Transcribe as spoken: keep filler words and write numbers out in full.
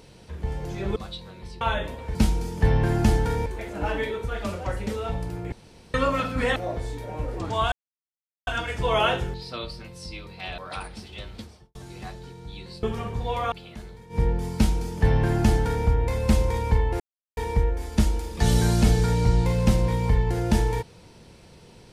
Hexahydrate looks like on the particulate. Aluminum, do we have one? How many chlorides? So since you have four oxygens, you have to use aluminum chloride. Can.